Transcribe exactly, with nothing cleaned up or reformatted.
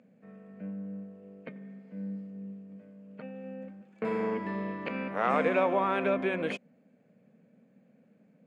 How did I wind up in the